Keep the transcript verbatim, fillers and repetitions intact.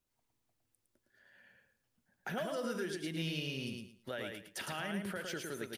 I don't know that there's any like time pressure for the